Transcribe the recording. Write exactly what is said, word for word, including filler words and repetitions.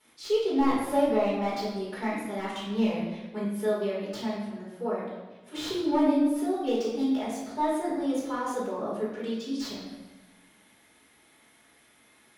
She did not say very much of the occurrence that afternoon, when Sylvia returned from the fort, for she wanted Sylvia to think as pleasantly as possible of her pretty teacher.